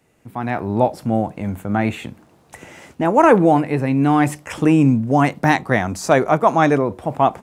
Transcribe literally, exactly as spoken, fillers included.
and find out lots more information. Now what I want is a nice clean white background. So I've got my little pop-up